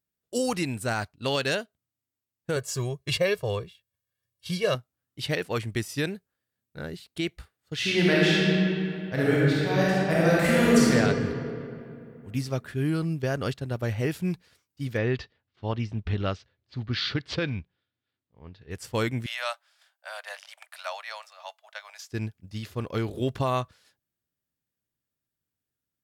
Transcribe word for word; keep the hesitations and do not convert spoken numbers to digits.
Odin sagt, Leute, hört zu, ich helfe euch. Hier, ich helfe euch ein bisschen. Na, ich gebe verschiedenen Menschen eine Möglichkeit, eine Valkyrie zu werden. Und diese Valkyrien werden euch dann dabei helfen, die Welt vor diesen Pillars zu beschützen. Und jetzt folgen wir äh, der lieben Claudia, unsere Hauptprotagonistin, die von Europa